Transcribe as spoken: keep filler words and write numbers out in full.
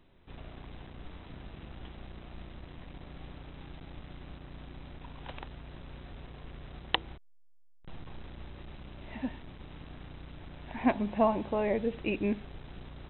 Belle and Chloe are just eating.